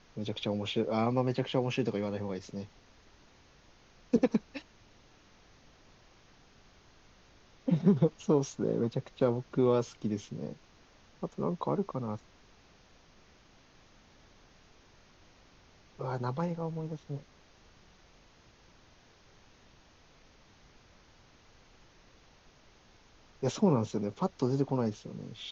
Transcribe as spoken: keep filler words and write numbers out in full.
めちゃくちゃ面白い。あんまめちゃくちゃ面白いとか言わない方がいいですね。そうっすね。めちゃくちゃ僕は好きですね。あとなんかあるかな。うわ、名前が思い出せない。いや、そうなんですよね。パッと出てこないですよね。